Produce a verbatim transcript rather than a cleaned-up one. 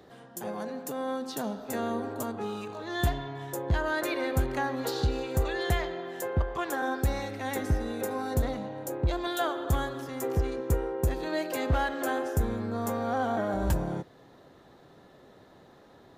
I want to chop your kwabi ule. Yabani de bakamishi ule. Upona make I see ule. You're my love quantity. If you make a bad man sing, oh.